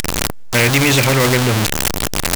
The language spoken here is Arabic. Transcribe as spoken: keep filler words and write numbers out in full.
دي ميزة حلوة جدا